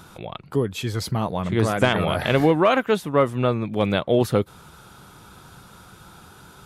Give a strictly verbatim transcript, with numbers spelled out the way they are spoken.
one. Good, she's a smart one. She I'm goes, glad that one. And we're right across the road from another one that also